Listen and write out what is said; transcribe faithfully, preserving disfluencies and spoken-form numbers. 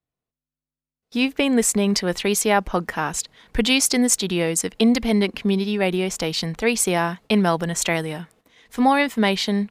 You've been listening to a three C R podcast produced in the studios of independent community radio station three C R in Melbourne, Australia. For more information,